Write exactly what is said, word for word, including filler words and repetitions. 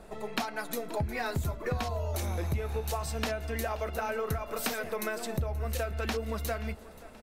Con ganas de un comienzo, bro. El tiempo pasa lento y la verdad lo represento. Me siento contento, el humo está en mi